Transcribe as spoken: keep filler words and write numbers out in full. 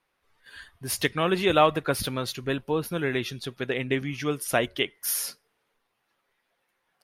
This technology allowed the customers to build personal relationships with the individual psychics.